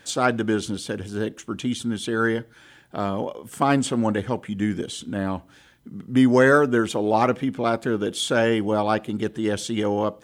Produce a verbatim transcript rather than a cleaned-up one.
side the business that has expertise in this area, uh, find someone to help you do this. Now, beware, there's a lot of people out there that say, well, I can get the S E O up